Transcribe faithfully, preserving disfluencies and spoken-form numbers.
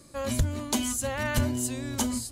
through sand to